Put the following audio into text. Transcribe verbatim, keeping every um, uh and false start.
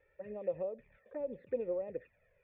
Turning on the hub, go ahead and spin it around a